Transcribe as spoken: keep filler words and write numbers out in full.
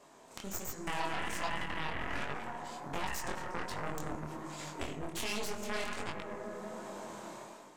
This is a matter of fact. That's difficult to remove. Change the thread.